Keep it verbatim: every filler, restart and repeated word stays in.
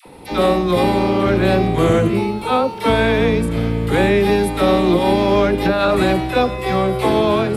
The Lord and worthy of praise. Great is the Lord, now lift up your voice.